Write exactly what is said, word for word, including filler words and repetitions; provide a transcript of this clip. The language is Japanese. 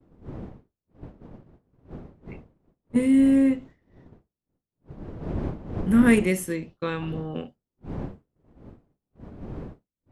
えー、ないです、一回も。